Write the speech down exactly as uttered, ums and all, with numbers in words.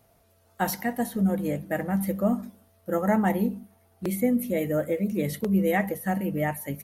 Askatasun horiek bermatzeko, programari lizentzia edo egile eskubideak ezarri behar zaizkio.